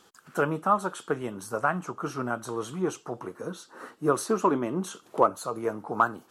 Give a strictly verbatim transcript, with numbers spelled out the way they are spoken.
Tramitar els expedients de danys ocasionats a les vies públiques i els seus aliments quan se li encomani.